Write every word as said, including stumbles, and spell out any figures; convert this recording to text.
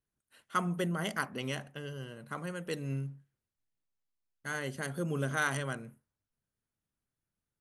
ทำเป็นไม้อัดอย่างเงี้ยเออทำให้มันเป็นใช่ใช่เพิ่มมูลค่าให้มัน